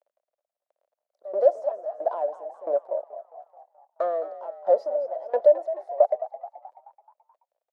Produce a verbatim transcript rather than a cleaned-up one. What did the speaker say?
And this time round, I was in Singapore. And I posted the event, and I've done this before.